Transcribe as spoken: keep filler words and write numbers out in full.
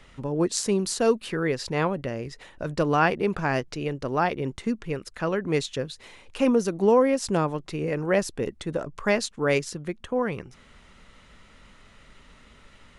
which seems so curious nowadays, of delight in piety and delight in twopence-colored mischiefs, came as a glorious novelty and respite to the oppressed race of Victorians.